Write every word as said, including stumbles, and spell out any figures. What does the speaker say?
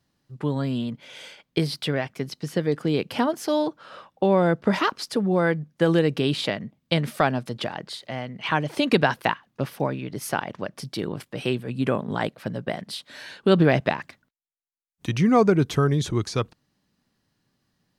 bullying is directed specifically at counsel or perhaps toward the litigation in front of the judge, and how to think about that before you decide what to do with behavior you don't like from the bench. We'll be right back. Did you know that attorneys who accept